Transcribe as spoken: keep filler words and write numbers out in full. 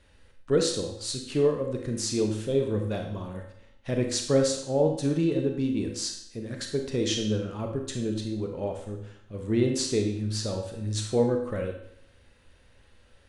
Bristol, secure of the concealed favor of that monarch, had expressed all duty and obedience in expectation that an opportunity would offer of reinstating himself in his former credit